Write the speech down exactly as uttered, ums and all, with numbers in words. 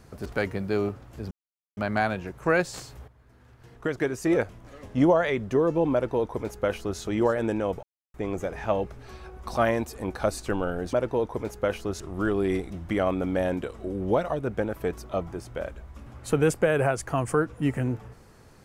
What this bed can do is my manager, Chris. Chris, good to see you. You are a durable medical equipment specialist, so you are in the know of all things that help clients and customers. Medical equipment specialists really beyond the mend. What are the benefits of this bed? So this bed has comfort. You can